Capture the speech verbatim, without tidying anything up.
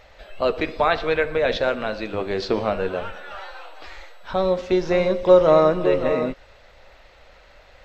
और फिर पांच मिनट में अशार नाजिल हो गए। सुभान अल्लाह। हाफिज़े कुरान है